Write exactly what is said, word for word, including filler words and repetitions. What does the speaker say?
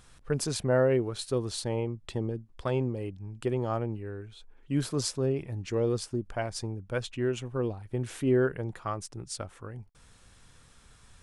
Princess Mary was still the same timid, plain maiden, getting on in years, uselessly and joylessly passing the best years of her life in fear and constant suffering.